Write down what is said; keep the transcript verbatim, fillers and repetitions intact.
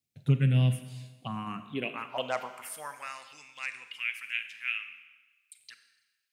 good enough. Uh, you know, I, I'll never perform well. Who am I to apply for that job?